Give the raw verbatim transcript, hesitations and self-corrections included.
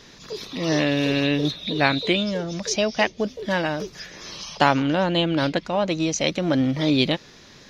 uh, làm tiếng uh, mắt xéo khác quýt, hay là tầm đó anh em nào ta có ta chia sẻ cho mình hay gì đó.